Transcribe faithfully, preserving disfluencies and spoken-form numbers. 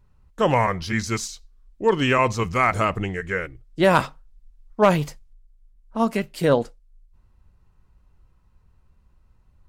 Come on, Jesus. What are the odds of that happening again? Yeah, right. I'll get killed.